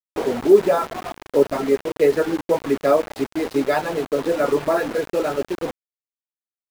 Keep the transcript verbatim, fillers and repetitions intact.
con bulla, o también porque eso es muy complicado, si, si ganan entonces la rumba del resto de la noche